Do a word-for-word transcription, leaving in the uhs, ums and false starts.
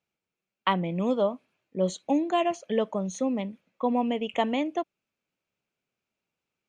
A menudo, los húngaros lo consumen como medicamento